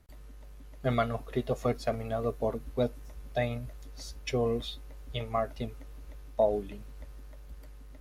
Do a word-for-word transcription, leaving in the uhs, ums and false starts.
El manuscrito fue examinado por Wettstein, Schultz y Martin Pauling.